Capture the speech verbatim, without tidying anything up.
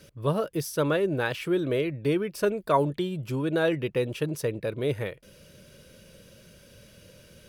वह इस समय नैशविल में Davidson county juvenile detention centre में है।